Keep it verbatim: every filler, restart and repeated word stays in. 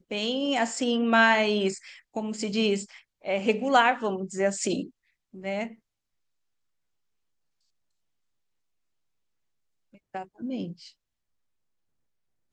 bem assim, mais, como se diz, é, regular, vamos dizer assim, né? Exatamente.